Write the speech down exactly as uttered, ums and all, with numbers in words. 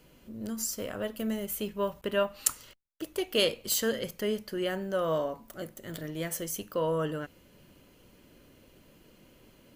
no sé, a ver qué me decís vos, pero viste que yo estoy estudiando, en realidad soy psicóloga.